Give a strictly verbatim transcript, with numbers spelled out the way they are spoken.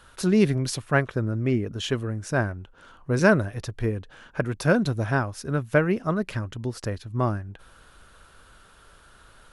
After leaving Mister Franklin and me at the Shivering Sand, Rosanna, it appeared, had returned to the house in a very unaccountable state of mind.